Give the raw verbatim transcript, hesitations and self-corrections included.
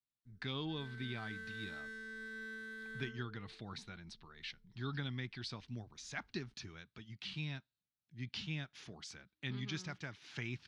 go of the idea that you're going to force that inspiration. You're going to make yourself more receptive to it, but you can't, you can't force it. And mm-hmm. you just have to have faith